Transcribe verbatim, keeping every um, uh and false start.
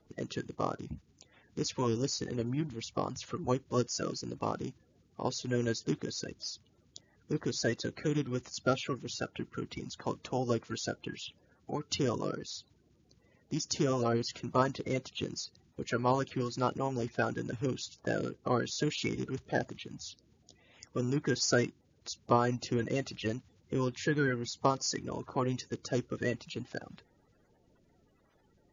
enter the body. This will elicit an immune response from white blood cells in the body, also known as leukocytes. Leukocytes are coated with special receptor proteins called toll-like receptors, or T L Rs. These T L Rs can bind to antigens, which are molecules not normally found in the host that are associated with pathogens. When leukocytes bind to an antigen, it will trigger a response signal according to the type of antigen found.